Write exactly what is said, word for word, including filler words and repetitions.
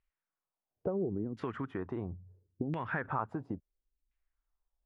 当我们要做出决定，往往害怕自己